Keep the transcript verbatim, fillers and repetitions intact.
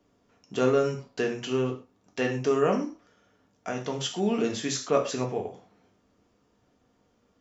Jalan Tenteram Ai Tong School and Swiss Club Singapore